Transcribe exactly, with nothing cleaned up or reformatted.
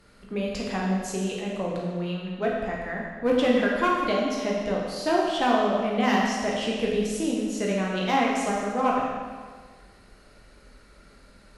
me to come and see a golden-winged woodpecker, which in her confidence had built so shallow a nest that she could be seen sitting on the eggs like a robin.